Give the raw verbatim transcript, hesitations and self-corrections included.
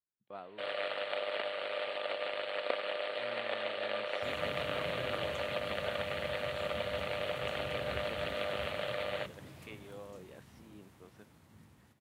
Wow. Eh, sí, pero era algo que ya, que yo y así, entonces